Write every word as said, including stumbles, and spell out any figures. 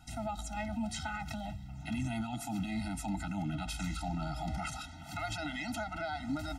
verwacht waar je op moet schakelen. En iedereen wil ook voor, dingen, voor elkaar doen en dat vind ik gewoon, uh, gewoon prachtig. En wij zijn een infrabedrijf met een